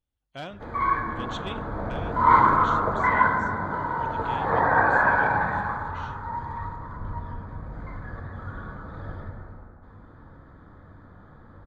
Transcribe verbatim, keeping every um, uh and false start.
And eventually, man pushed themselves where the game becomes even foolish.